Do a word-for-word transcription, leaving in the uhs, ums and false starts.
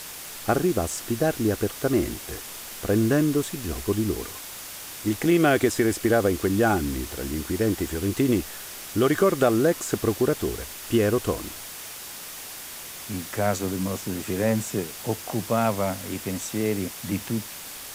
arriva a sfidarli apertamente, prendendosi gioco di loro. Il clima che si respirava in quegli anni tra gli inquirenti fiorentini lo ricorda l'ex procuratore Piero Toni. Il caso del mostro di Firenze occupava i pensieri di tutti